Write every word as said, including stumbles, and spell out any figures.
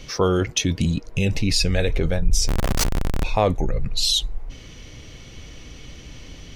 refer to the anti-Semitic events as pogroms.